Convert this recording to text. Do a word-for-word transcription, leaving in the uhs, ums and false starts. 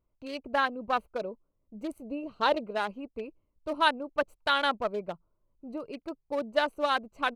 cake ਦਾ ਅਨੁਭਵ ਕਰੋ ਜਿਸ ਦੀ ਹਰ ਗ੍ਰਾਹੀ 'ਤੇ ਤੁਹਾਨੂੰ ਪਛਤਾਣਾ ਪਵੇਗਾ, ਜੋ ਇੱਕ ਕੋਝਾ ਸੁਆਦ ਛੱਡ